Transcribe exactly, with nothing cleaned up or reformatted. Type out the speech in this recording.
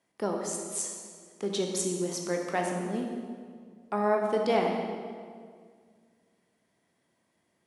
"Ghosts," the gypsy whispered presently, "are of the dead."